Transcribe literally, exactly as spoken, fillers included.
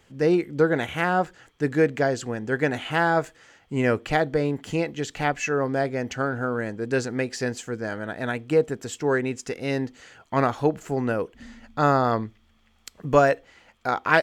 They, they're going to have the good guys win. They're going to have, you know, Cad Bane can't just capture Omega and turn her in. That doesn't make sense for them. And I, and I get that the story needs to end on a hopeful note. Um, but uh, I,